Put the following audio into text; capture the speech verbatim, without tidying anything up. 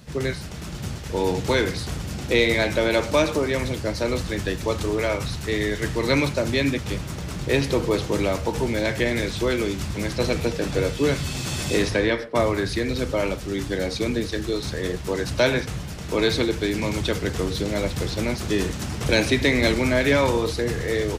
miércoles o jueves. En Alta Verapaz podríamos alcanzar los treinta y cuatro grados. Eh, recordemos también de que esto, pues por la poca humedad que hay en el suelo y con estas altas temperaturas, eh, estaría favoreciéndose para la proliferación de incendios eh, forestales. Por eso le pedimos mucha precaución a las personas que transiten en algún área o, se, eh,